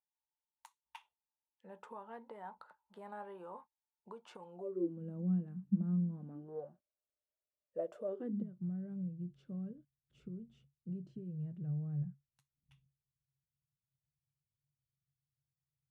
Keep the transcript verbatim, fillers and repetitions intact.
Lutwak adek gin aryo gucung gurumo lawala ma angom angom. Lutwak adek ma rangigi col cuc gitye inget lawala.